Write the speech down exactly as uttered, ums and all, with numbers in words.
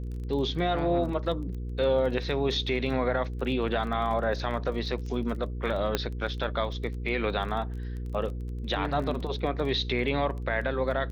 तो उसमें यार हाँ, वो हाँ। मतलब अ, जैसे वो स्टीयरिंग वगैरह फ्री हो जाना और ऐसा मतलब जैसे कोई मतलब क्ल ऐसे क्लस्टर का उसके फेल हो जाना और हुँ, ज़्यादातर हुँ। तो उसके मतलब स्टीयरिंग और पैडल वगैरह